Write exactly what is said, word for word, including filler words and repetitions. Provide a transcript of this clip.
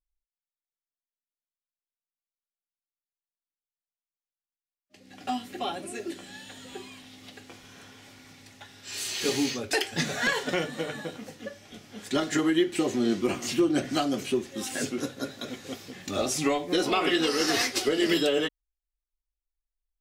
Ach, Wahnsinn. Der Hubert. Es langt schon mit ihm psoffen, du brauchst nur einen anderen psoffen sein. Das ist Rock'n'Roll. Das mache ich nicht, wenn ich mit der